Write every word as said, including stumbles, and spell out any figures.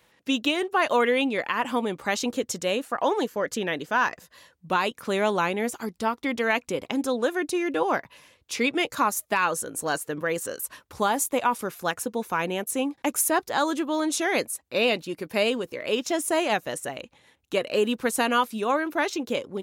Begin by ordering your at-home impression kit today for only fourteen ninety-five. Byte Clear aligners are doctor-directed and delivered to your door. Treatment costs thousands less than braces. Plus, they offer flexible financing, accept eligible insurance, and you can pay with your H S A F S A. Get eighty percent off your impression kit when